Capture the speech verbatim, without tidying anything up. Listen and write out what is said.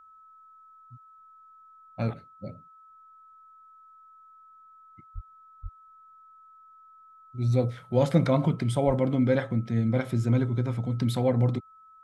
أيوة. بالظبط. واصلا كمان كنت مصور برضو امبارح، كنت امبارح في الزمالك وكده، فكنت مصور برضو